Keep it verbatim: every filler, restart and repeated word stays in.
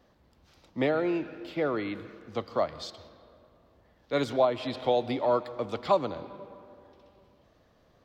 Mary carried the Christ. That is why she's called the Ark of the Covenant.